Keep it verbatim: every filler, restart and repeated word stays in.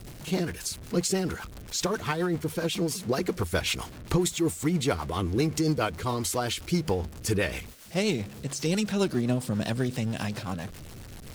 Candidates like Sandra. Start hiring professionals like a professional. Post your free job on linkedin dot com slash people today. Hey, it's Danny Pellegrino from Everything Iconic.